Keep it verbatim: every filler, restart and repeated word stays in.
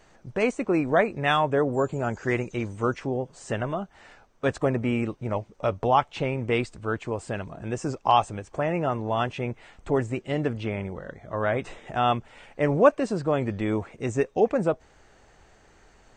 Basically, right now they're working on creating a virtual cinema. It's going to be, you know, a blockchain-based virtual cinema, and this is awesome. It's planning on launching towards the end of January, all right? Um, and what this is going to do is it opens up